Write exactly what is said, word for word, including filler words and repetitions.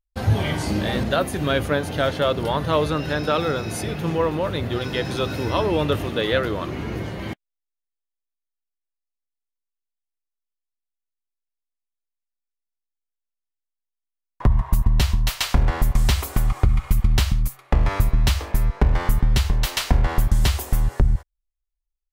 And that's it, my friends. Cash out one thousand ten dollars and see you tomorrow morning during episode two. Have a wonderful day, everyone.